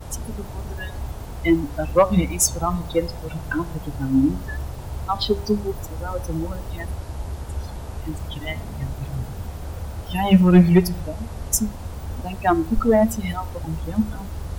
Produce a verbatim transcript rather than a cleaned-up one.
type bevorderen. En Rogne is vooral gekend voor het aantrekken van liefde. Als je het toevoegt, zou het de mogelijkheid en te krijgen gaan veranderen. Ga je voor een gluttenvrij, dan kan Boekenwijd je helpen om geld aan